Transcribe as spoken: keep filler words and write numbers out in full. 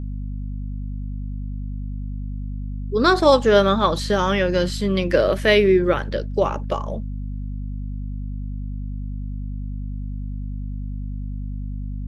我那时候觉得蛮好吃，好像有一个是那个飞鱼软的挂包。